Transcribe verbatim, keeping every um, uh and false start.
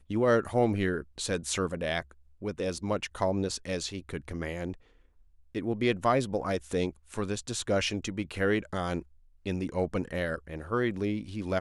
"You are at home here," said Servadac, with as much calmness as he could command. "It will be advisable, I think, for this discussion to be carried on in the open air," and hurriedly he left